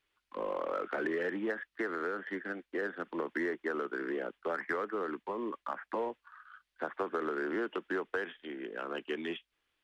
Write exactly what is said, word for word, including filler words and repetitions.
καλλιέργειας και βεβαίως είχαν και σαπνοπία και ελαιοτριβία. Το αρχαιότερο λοιπόν αυτό, σε αυτό το ελαιοτριβείο, το οποίο πέρσι ανακαινίστηκε